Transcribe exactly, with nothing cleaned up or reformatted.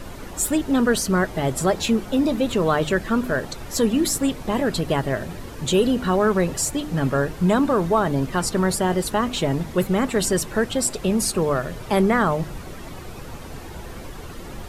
Sleep Number smart beds let you individualize your comfort, so you sleep better together. J D Power ranks Sleep Number number one in customer satisfaction with mattresses purchased in-store. And now,